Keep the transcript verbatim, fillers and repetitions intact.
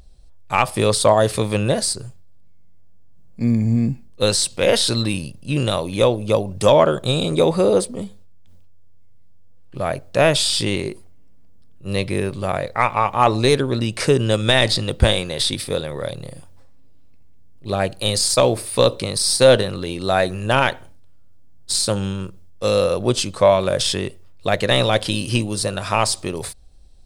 I feel sorry for Vanessa. Mm-hmm. Especially, you know, your your daughter and your husband. Like, that shit, nigga, like, I, I, I literally couldn't imagine the pain that she feeling right now. Like, and so fucking suddenly, like, not some, uh, what you call that shit? Like, it ain't like he, he was in the hospital